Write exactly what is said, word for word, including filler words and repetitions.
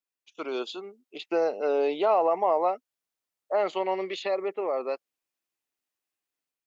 Sürüyorsun. İşte e, yağla mağla. En son onun bir şerbeti var zaten.